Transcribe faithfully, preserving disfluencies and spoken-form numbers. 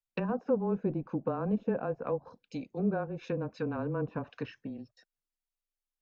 Er hat sowohl für die kubanische als auch die ungarische Nationalmannschaft gespielt.